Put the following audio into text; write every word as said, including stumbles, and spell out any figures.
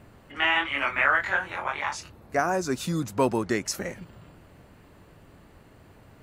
Man in America? Yeah, why do you ask? Guy's a huge Bobo Dakes fan.